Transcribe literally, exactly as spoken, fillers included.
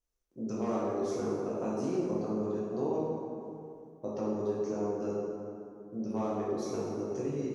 два минус лямбда один, потом будет ноль, потом будет лямбда два минус лямбда три.